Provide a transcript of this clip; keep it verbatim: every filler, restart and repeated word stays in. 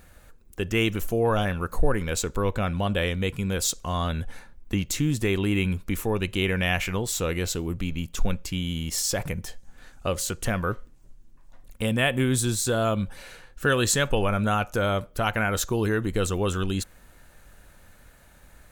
The day before I am recording this, it broke on Monday. I'm making this on the Tuesday leading before the Gator Nationals, so I guess it would be the twenty-second of September. And that news is um, fairly simple, and I'm not uh, talking out of school here because it was released